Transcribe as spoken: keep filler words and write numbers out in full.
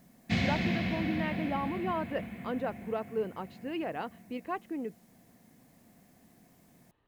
Trakya'da son günlerde yağmur yağdı. Ancak kuraklığın açtığı yara birkaç günlük